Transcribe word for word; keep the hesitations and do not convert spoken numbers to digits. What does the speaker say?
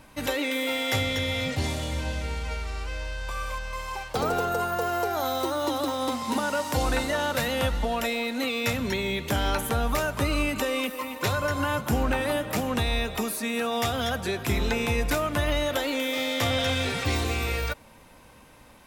મારા પોણિયા રે પોણીની મીઠાશ વધી જઈ ઘરના ખૂણે ખૂણે ખુશીઓ આજ ખીલી જો ને રહી।